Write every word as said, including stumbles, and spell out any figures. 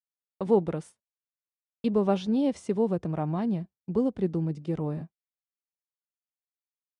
в образ. Ибо важнее всего в этом романе было придумать героя.